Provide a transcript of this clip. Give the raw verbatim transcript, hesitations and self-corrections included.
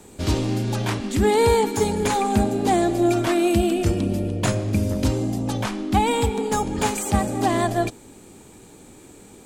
Drifting on a memory, ain't no place I'd rather.